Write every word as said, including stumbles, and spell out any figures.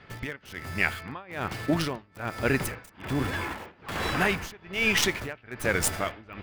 W pierwszych dniach maja urządza rycerski turniej. Najprzedniejszy kwiat rycerstwa